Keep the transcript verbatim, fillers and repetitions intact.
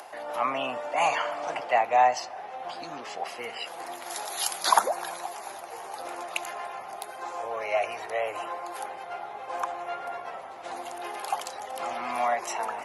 I mean, damn, look at that, guys. Beautiful fish. Oh, yeah, he's ready. One more time.